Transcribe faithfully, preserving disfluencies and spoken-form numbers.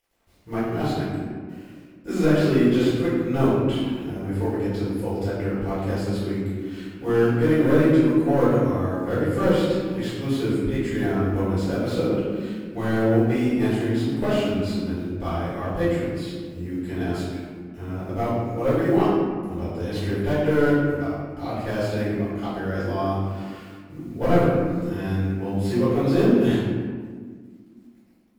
Mike Masnick. This is actually just a quick note uh, before we get to the full Tender podcast this week. We're getting ready to record our very first exclusive Patreon bonus episode where we'll be answering some questions submitted by our patrons. You can ask uh, about whatever you want, about the history of Tender, about podcasting, about copyright law, whatever, and we'll see what comes in.